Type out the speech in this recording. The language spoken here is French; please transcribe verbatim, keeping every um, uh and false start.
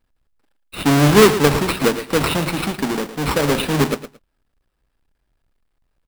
Ce musée est placé sous la tutelle scientifique de la Conservation des papillons.